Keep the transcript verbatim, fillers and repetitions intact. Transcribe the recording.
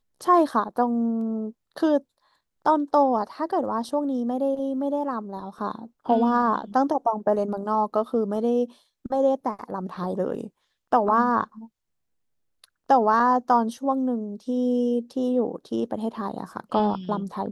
ใช่ค่ะตรงคือตอนโตอ่ะถ้าเกิดว่าช่วงนี้ไม่ได้ไม่ได้รำแล้วค่ะเพอืราะว่ามตั้งแต่ตองไปเรียนเมืองนอกก็คือไม่ได้ไม่ได้แตะรำไทยเลยแต่อ๋อว่าแต่ว่าตอนช่วงหนึ่งที่ที่อยู่ที่ประเทศไทยอะค่ะอืก็รำไทมย